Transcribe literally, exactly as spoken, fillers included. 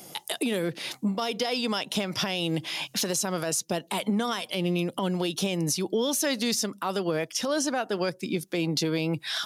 you know, by day you might campaign for the some of us, but at night and in, on weekends, you also do some other work. Tell us about the work that you've been doing